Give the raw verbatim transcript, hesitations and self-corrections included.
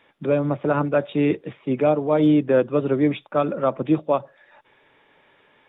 دویمه مسله هم دا چې سیګار وایي د دوه زره اووه ویشت کال را په دې خوا